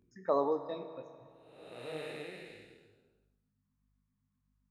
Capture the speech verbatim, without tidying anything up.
Kalabalıkken gitmesin.